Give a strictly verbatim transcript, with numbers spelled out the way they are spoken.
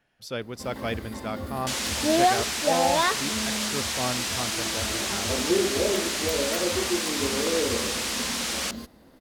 Website woodstock vitamins dot com. Check out all the extra fun content that we have.